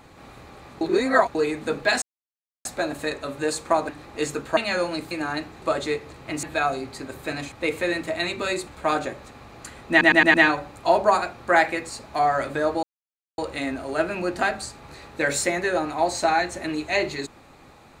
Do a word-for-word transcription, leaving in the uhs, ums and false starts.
Literally, the best benefit of this product is the pricing at only fifty-nine dollars budget and value to the finish. They fit into anybody's project. Now, now, now, now all bra brackets are available in eleven wood types. They're sanded on all sides, and the edge is